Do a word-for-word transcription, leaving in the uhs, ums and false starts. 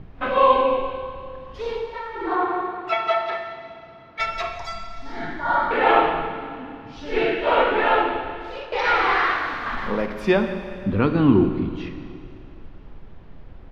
Lekcija Dragan Lukić.